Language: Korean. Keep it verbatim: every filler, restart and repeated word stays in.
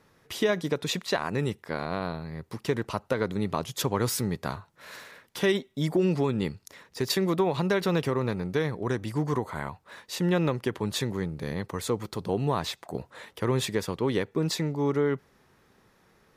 피하기가 또 쉽지 않으니까 부케를 받다가 눈이 마주쳐버렸습니다. 케이 이공구오님, 제 친구도 한 달 전에 결혼했는데 올해 미국으로 가요. 십 년 넘게 본 친구인데 벌써부터 너무 아쉽고 결혼식에서도 예쁜 친구를